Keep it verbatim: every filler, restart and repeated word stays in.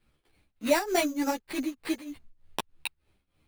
Ya me nyrɔ tsiɖitsiɖi.